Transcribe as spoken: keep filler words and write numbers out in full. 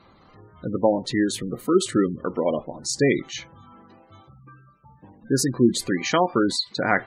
and the volunteers from the first room are brought up on stage. This includes three shoppers to act